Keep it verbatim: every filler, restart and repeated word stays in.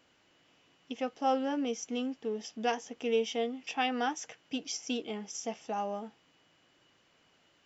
if your problem is linked to blood circulation try musk peach seed and safflower